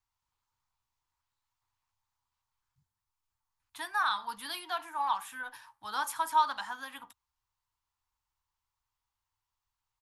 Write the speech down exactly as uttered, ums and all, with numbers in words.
真的，我觉得遇到这种老师，我都要悄悄的把他的这个